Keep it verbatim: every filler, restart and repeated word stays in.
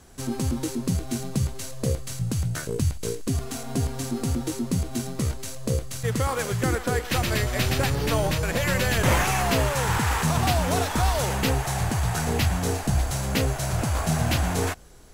You felt it was going to take something exceptional, and here it is. Oh, oh what a goal!